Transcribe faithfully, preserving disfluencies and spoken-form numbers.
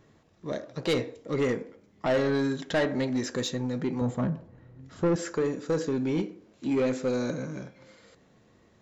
But okay, okay, I'll try to make this question a bit more fun. First, first will be you have a